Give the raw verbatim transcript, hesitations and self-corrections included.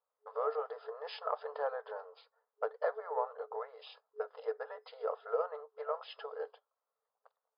virtual definition of intelligence, but everyone agrees that the ability of learning belongs to it.